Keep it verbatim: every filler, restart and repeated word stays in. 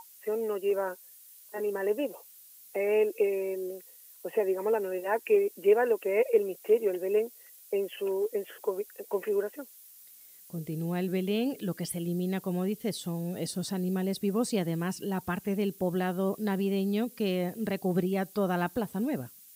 no lleva animales vivos. El, el, o sea, digamos, la novedad que lleva lo que es el misterio, el Belén en su, en su configuración. Continúa el Belén, lo que se elimina, como dices, son esos animales vivos y además la parte del poblado navideño que recubría toda la Plaza Nueva.